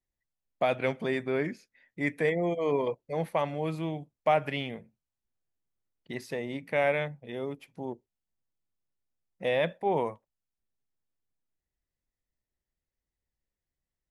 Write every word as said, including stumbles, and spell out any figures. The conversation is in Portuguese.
padrão Play dois. E tem o, tem um famoso padrinho. Que esse aí, cara, eu, tipo, é, pô.